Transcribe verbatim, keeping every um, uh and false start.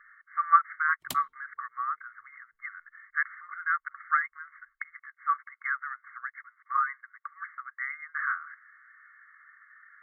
So much fact about Miss Gramont as we have given had floated up in fragments and pieced itself together in Sir Richmond's mind in the course of a day and a half.